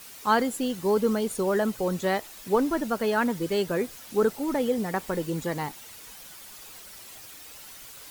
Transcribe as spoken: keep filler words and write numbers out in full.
அரிசி, கோதுமை, சோளம் போன்ற ஒன்பது வகையான விதைகள் ஒரு கூடையில் நடப்படுகின்றன.